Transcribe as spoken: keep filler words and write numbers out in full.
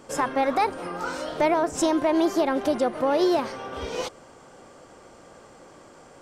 A perder, pero siempre me dijeron que yo podía.